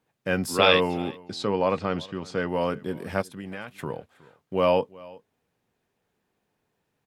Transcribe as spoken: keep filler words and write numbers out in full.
And so, right. so a lot of times people say, well, it, it has to be natural. Well,